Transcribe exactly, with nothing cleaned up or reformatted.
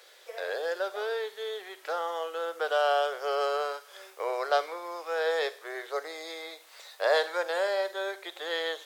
Et la veille dix-huit ans, le ménage, oh l'amour est plus joli, elle venait de quitter